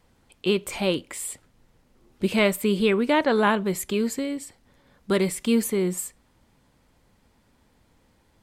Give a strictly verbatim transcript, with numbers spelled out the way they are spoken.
it takes. Because see here, we got a lot of excuses, but excuses